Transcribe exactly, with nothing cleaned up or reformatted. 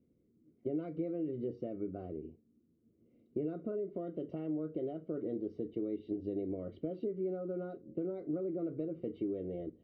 You're not giving it to just everybody. You're not putting forth the time, work, and effort into situations anymore, especially if you know they're not they're not really going to benefit you in the end.